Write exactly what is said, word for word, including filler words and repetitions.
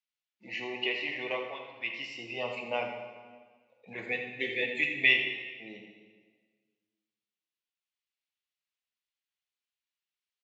Je, Chelsea jouera contre Betis Séville en finale le, vingt le vingt-huit mai. Oui.